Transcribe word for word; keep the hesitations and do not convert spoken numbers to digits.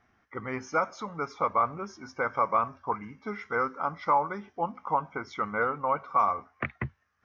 Gemäß Satzung des Verbandes ist der Verband politisch, weltanschaulich und konfessionell neutral.